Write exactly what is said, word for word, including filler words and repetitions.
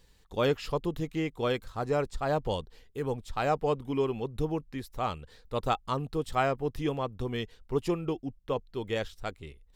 কয়েক শত থেকে কয়েক হাজার ছায়াপথ এবং ছায়াপথগুলোর মধ্যবর্তী স্থান তথা আন্তঃছায়াপথীয় মাধ্যমে প্রচণ্ড উত্তপ্ত গ্যাস থাকে